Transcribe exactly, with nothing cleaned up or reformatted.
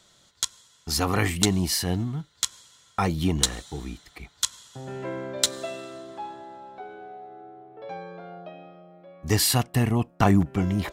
Zavražděný sen a jiné povídky. Desatero tajuplných